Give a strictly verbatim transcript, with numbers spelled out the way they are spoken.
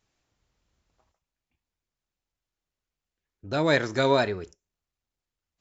давай разговаривать